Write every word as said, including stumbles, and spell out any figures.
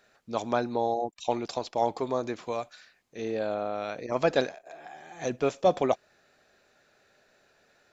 normalement, prendre le transport en commun des fois. Et, euh, et en fait, elles, elles peuvent pas pour leur